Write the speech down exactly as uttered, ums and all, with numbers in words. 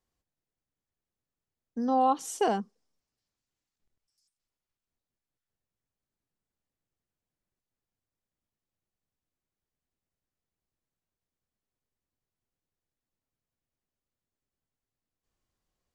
Nossa,